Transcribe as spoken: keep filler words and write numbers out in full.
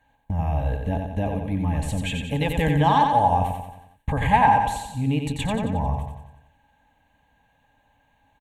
Uh, that, that would be my assumption. And if they're not off, perhaps you need to turn them off.